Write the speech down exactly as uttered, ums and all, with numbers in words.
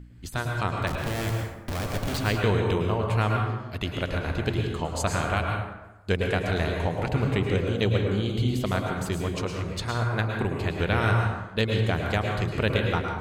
สร้างความแตกแยกหลายแบบที่ใช้โดยโดนัลด์ทรัมป์อดีตประธานาธิบดีของสหรัฐโดยในการแถลงของรัฐมนตรีเบอร์นีในวันนี้ที่สมาคมสื่อมวลชนแห่งชาติณกรุงแคนเบอราได้มีการย้ำถึงประเด็นหลัก